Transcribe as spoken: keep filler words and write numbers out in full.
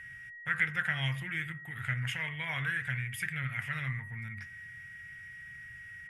فاكر ده كان على طول يجيب كو- كان ما شاء الله عليه، كان يمسكنا من قفانا لما كنا